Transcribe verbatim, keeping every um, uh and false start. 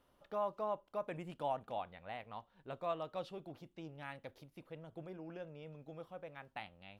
ก็ก็ก็เป็นพิธีกรก่อนอย่างแรกเนาะแล้วก็แล้วก็ช่วยกูคิดธีมงานกับคิดซีเควนต์มากูไม่รู้เรื่องนี้มึงกูไม่ค่อยไปงานแต่งไง